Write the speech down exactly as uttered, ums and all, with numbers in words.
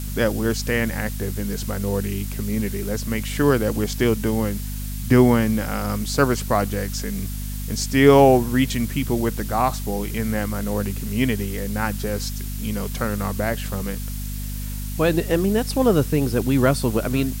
that we're staying active in this minority community. Let's make sure that we're still doing doing um, service projects and and still reaching people with the gospel in that minority community, and not just, you know, turning our backs from it. Well, I mean, that's one of the things that we wrestled with. I mean,